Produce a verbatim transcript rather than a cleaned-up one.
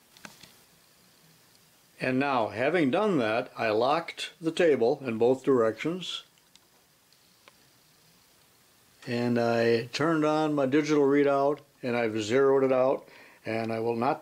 And now, having done that, I locked the table in both directions, and I turned on my digital readout and I've zeroed it out, and I will not